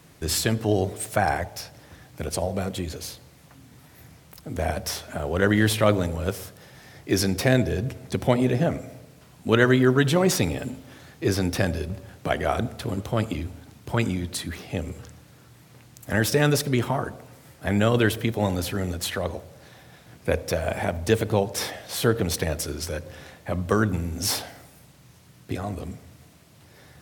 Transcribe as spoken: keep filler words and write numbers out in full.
The simple fact that it's all about Jesus. That uh, whatever you're struggling with is intended to point you to him. Whatever you're rejoicing in is intended by God to point you, point you to him. I understand this can be hard. I know there's people in this room that struggle, that uh, have difficult circumstances, that have burdens beyond them.